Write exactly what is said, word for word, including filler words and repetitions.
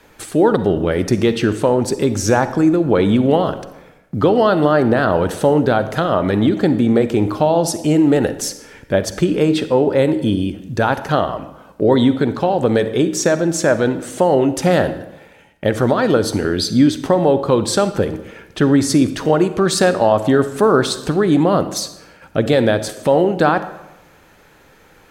affordable way to get your phones exactly the way you want. Go online now at phone dot com and you can be making calls in minutes. That's P H O N E dot com. Or you can call them at eight seven seven, phone one zero. And for my listeners, use promo code SOMETHING to receive twenty percent off your first three months. Again, that's phone dot com.